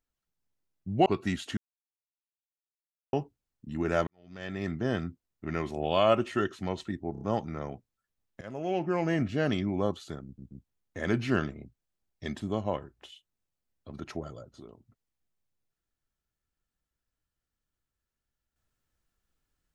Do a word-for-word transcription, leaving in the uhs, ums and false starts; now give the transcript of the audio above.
One put these two, you would have an old man named Ben who knows a lot of tricks most people don't know, and a little girl named Jenny who loves him, and a journey into the heart of the Twilight Zone.